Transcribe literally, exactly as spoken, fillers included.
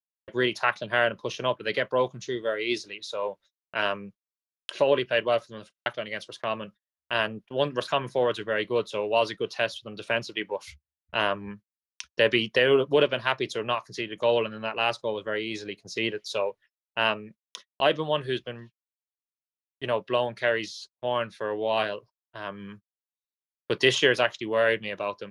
really tackling hard and pushing up, but they get broken through very easily. So um, Foley played well for them in the back line against Roscommon, and one Roscommon forwards are very good, so it was a good test for them defensively. But um, they'd be they would have been happy to have not conceded a goal, and then that last goal was very easily conceded. So um, I've been one who's been, you know, blowing Kerry's horn for a while. Um, but this year has actually worried me about them.